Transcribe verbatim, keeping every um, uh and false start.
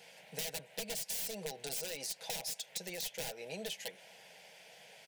They're the biggest single disease cost to the Australian industry.